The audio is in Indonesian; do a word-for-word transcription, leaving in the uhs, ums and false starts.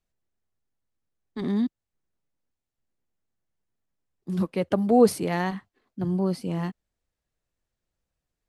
Mm-mm. Oke, tembus ya. Nembus ya.